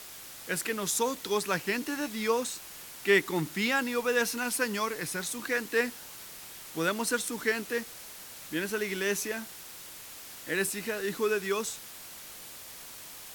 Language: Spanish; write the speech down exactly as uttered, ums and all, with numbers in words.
es que nosotros, la gente de Dios, que confían y obedecen al Señor, es ser su gente. Podemos ser su gente. Vienes a la iglesia, eres hija, hijo de Dios.